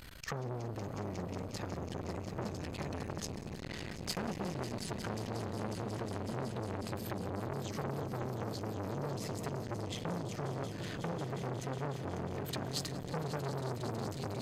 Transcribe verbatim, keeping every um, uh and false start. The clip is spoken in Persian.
رامان در آینه تبادل نظر تحلیل ستاره متفاوت رامان و سیستم پزشکی را مورد انتظار قرار گرفته است.